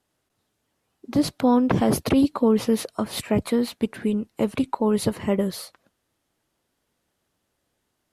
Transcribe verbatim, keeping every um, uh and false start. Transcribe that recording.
This pond has three courses of stretchers between every course of headers.